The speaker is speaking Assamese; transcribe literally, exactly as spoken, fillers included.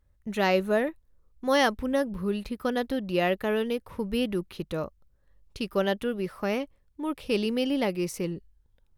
ড্ৰাইভাৰ! মই আপোনাক ভুল ঠিকনাটো দিয়াৰ কাৰণে খুবেই দুঃখিত। ঠিকনাটোৰ বিষয়ে মোৰ খেলিমেলি লাগিছিল।